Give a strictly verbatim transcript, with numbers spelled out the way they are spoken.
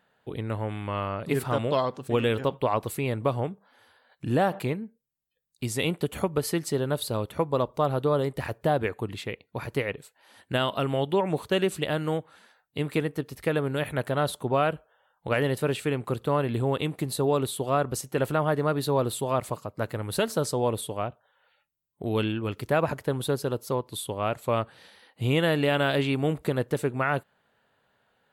وإنهم يفهموا ولا يرتبطوا عاطفيا بهم. لكن إذا أنت تحب السلسلة نفسها وتحب الأبطال هدول أنت حتتابع كل شيء وحتعرف. الموضوع مختلف لأنه يمكن أنت بتتكلم إنه إحنا كناس كبار وقاعدين نتفرج فيلم كرتون اللي هو يمكن سواه للصغار، بس انت الافلام هذه ما بيسووها للصغار فقط، لكن المسلسل سواه للصغار وال... والكتابه حقت المسلسل اتسوت للصغار. فهنا اللي انا اجي ممكن اتفق معك